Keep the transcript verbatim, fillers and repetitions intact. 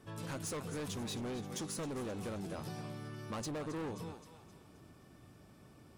각 서클의 중심을 축선으로 연결합니다. 마지막으로